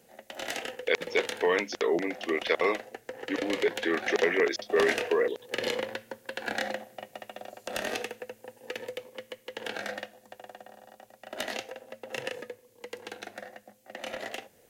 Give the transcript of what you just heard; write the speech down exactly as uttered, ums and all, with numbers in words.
At that point the omen will tell you that your treasure is buried forever.